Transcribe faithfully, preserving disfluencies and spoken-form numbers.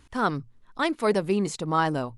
Come, I'm for the Venus de Milo.